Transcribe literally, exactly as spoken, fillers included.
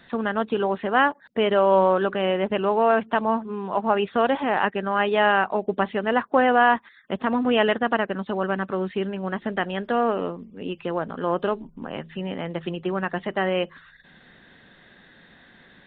una noche y luego se va, pero lo que desde luego estamos ojo avisores a que no haya ocupación de las cuevas, estamos muy alerta para que no se vuelvan a producir ningún asentamiento y que, bueno, lo otro, en fin, en definitivo, una caseta de